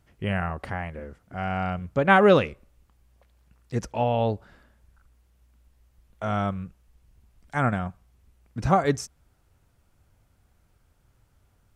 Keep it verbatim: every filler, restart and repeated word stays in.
You know, kind of. Um, but not really. It's all, um, I don't know. It's hard. It's,